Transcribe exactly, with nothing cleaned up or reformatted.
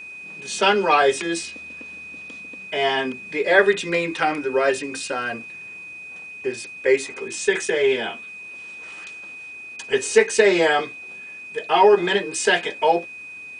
the sun rises, and the average mean time of the rising sun is basically six A M At six A M, the hour, minute, and second all